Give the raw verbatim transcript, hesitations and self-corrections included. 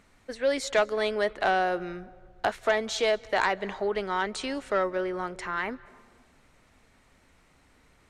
was really struggling with um, a friendship that I've been holding on to for a really long time.